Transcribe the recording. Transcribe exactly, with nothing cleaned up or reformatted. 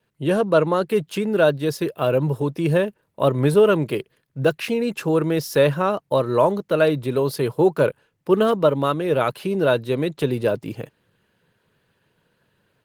यह बर्मा के चिन राज्य से आरंभ होती है और मिज़ोरम के दक्षिणी छोर में सैहा और लॉंगतलाई जिलों से होकर पुनः बर्मा में राखीन राज्य में चली जाती है।